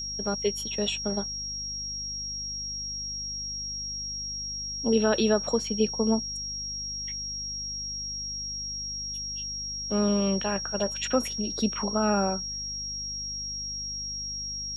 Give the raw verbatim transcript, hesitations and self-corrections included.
dans cette situation-là. Il va, il va procéder comment? Hmm, d'accord, d'accord. Tu penses qu'il qu'il pourra...